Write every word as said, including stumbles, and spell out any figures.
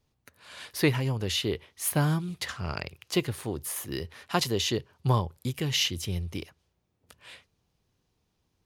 所以他用的是 sometime 这个副词，它指的是某一个时间点。